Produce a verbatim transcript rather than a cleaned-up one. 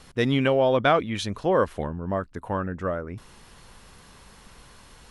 "Then you know all about using chloroform," remarked the coroner dryly.